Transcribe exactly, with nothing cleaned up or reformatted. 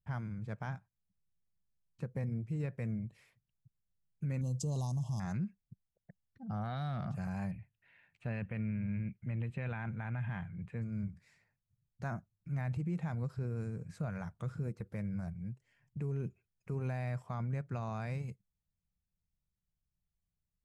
ทำใช่ปะจะเป็นพี่จะเป็นเมเนเจอร์ร้านอาหารอ๋ใช่อจะเป็นเมเนเจอร์ร้านร้านอาหารซึ่งตั้งงานที่พี่ทำก็คือส่วนหลักก็คือจะเป็นเหมือนดูดูแลความเรียบร้อย